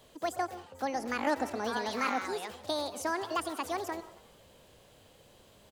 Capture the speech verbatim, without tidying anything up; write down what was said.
Puesto con los marrocos, como dicen, los marroquíes, que son la sensación y son